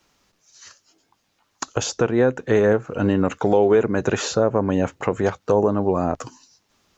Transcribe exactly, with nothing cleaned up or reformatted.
Ystyried ef yn un o'r glowyr medrusaf a mwyaf profiadol yn y wlad.